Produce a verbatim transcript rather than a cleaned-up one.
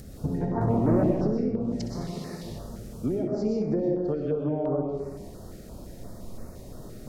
Merci. Merci d'être de mon